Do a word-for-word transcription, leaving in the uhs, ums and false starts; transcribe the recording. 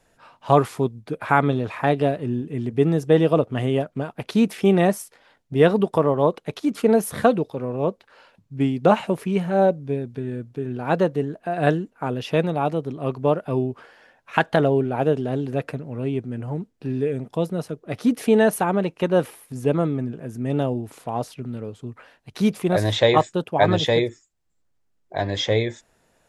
هرفض، هعمل الحاجة ال- اللي بالنسبة لي غلط. ما هي ما أكيد في ناس بياخدوا قرارات، أكيد في ناس خدوا قرارات بيضحوا فيها ب... ب... بالعدد الأقل علشان العدد الأكبر، أو حتى لو العدد الأقل ده كان قريب منهم لإنقاذ ناس أكبر. أكيد في ناس عملت كده في زمن من الأزمنة وفي عصر من العصور. أكيد في انا ناس شايف اتحطت انا وعملت كده. شايف انا شايف